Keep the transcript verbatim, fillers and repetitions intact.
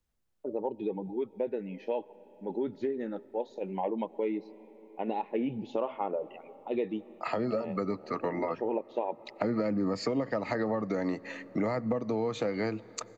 ده برضو ده مجهود بدني شاق، مجهود ذهني انك توصل المعلومه كويس. انا احييك بصراحه على يعني الحاجه دي. حبيب قلبي يا دكتور آه، والله. شغلك صعب. حبيب قلبي، بس اقول لك على حاجه برضه يعني، الواحد برضه وهو شغال